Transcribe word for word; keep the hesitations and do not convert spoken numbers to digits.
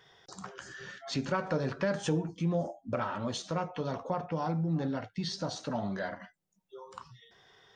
Si tratta del terzo e ultimo brano estratto dal quarto album dell'artista Stronger.